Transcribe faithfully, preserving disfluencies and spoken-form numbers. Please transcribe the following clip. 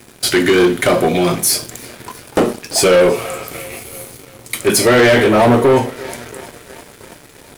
just a good couple months. So it's very economical.